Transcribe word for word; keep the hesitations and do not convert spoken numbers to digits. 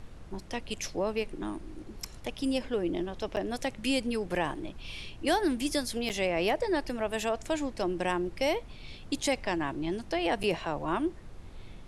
No taki człowiek, no taki niechlujny, no to powiem, no tak biednie ubrany. I on, widząc mnie, że ja jadę na tym rowerze, otworzył tą bramkę i czeka na mnie. No to ja wjechałam